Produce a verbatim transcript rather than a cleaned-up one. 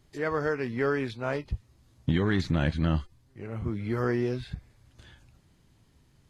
You ever heard of Yuri's Night? Yuri's Night, no. You know who Yuri is?